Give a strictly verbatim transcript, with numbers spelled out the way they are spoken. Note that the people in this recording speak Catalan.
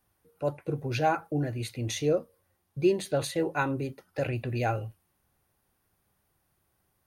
Pot proposar una distinció dins del seu àmbit territorial.